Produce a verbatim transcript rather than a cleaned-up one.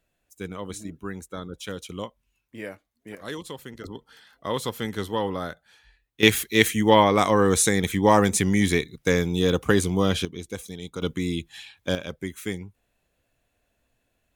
then it obviously brings down the church a lot. Yeah, yeah. I also think as well, I also think as well, like, if if you are, like Oro was saying, if you are into music, then yeah, the praise and worship is definitely going to be a, a big thing.